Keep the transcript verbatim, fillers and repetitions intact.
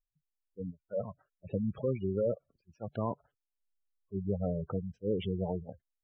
C'est mon frère. Ma famille proche, déjà, c'est certain. Je veux dire, euh, comme ça, je les regrette.